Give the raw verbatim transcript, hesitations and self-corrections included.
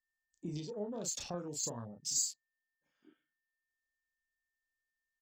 It is almost total silence.